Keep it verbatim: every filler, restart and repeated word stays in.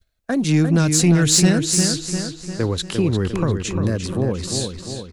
And you've and not you've seen not her since? There was keen reproach in Ned's voice.